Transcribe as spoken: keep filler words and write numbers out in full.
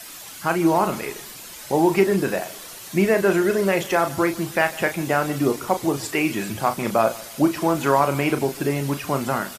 How do you automate it? Well, we'll get into that. Meevent does a really nice job breaking fact checking down into a couple of stages and talking about which ones are automatable today and which ones aren't.